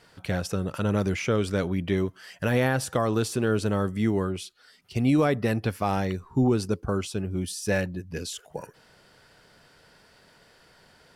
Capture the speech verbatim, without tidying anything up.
podcast and on other shows that we do. And I ask our listeners and our viewers, can you identify who was the person who said this quote?